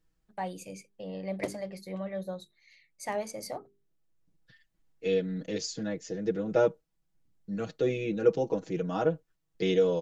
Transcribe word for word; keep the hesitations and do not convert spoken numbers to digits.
países, eh, la empresa en la que estuvimos los dos. ¿Sabes eso? Em, es una excelente pregunta. No estoy, no lo puedo confirmar, pero